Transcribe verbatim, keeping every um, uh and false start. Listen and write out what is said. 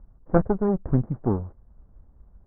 Saturday twenty-fourth.